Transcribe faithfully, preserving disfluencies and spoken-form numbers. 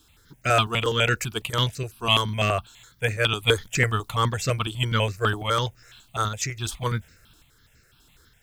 uh, read a letter to the council from uh, the head of the Chamber of Commerce, somebody he knows very well. Uh, she just wanted